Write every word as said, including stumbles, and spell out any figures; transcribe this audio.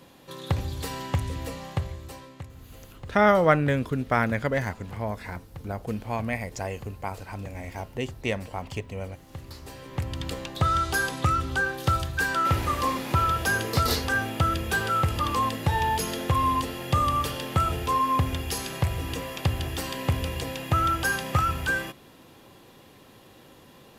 ถ้าวันหนึ่งคุณปาเนี่ยเข้าไปหาคุณพ่อครับแล้วคุณพ่อไม่หายใจคุณปาจะทำยังไงครับได้เตรียมความคิดนี้ไว้ไหม